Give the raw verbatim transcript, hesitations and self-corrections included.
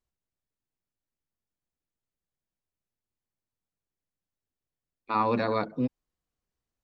Ma ora, guarda,